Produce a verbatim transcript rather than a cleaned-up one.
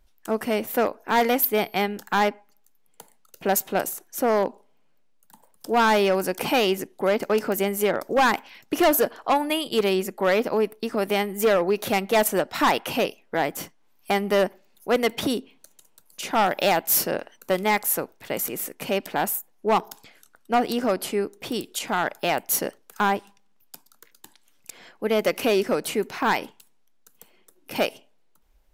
Okay, so I less than m I plus plus. So while the k is greater or equal than zero. Why? Because only it is greater or equal than zero, we can get the pi k, right? And uh, when the p char at uh, the next place is k plus one, not equal to p char at uh, I, we let the k equal to pi k.